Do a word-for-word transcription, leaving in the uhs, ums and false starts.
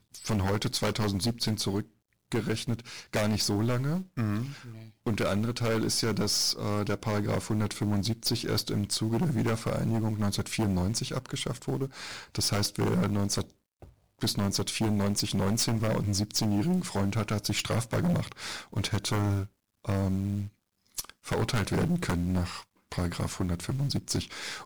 von heute zweitausendsiebzehn zurückgerechnet gar nicht so lange. Mhm. Nee. Und der andere Teil ist ja, dass äh, der Paragraph hundertfünfundsiebzig erst im Zuge der Wiedervereinigung neunzehnhundertvierundneunzig abgeschafft wurde. Das heißt, wer neunzehn bis neunzehnhundertvierundneunzig neunzehn war und einen siebzehnjährigen Freund hatte, hat sich strafbar gemacht und hätte ähm, verurteilt werden können nach Paragraph hundertfünfundsiebzig.